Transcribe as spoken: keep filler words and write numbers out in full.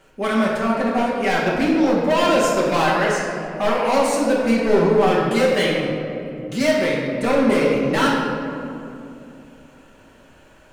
What am I talking about? Yeah, the people who brought us the virus are also the people who are giving, giving, donating, not